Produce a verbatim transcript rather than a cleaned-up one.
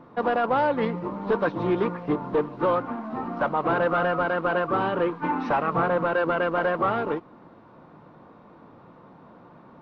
Воровали, все тащили к себе в зон. Самовары, вары, вары, вары, вары, шаровары, вары, вары, вары, вары.